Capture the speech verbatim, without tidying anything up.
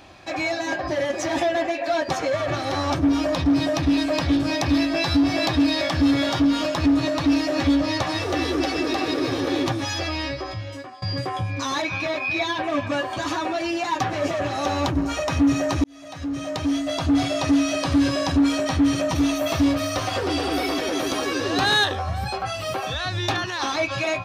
गेला तेरे चढ़ने को छेड़ा आई के क्या नो बता मैया तेरा